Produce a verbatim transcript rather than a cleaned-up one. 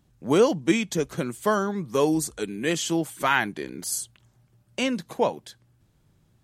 will be to confirm those initial findings. End quote.